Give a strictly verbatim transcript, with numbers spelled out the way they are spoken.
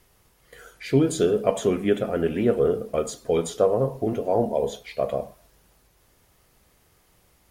Schulze absolvierte eine Lehre als Polsterer und Raumausstatter.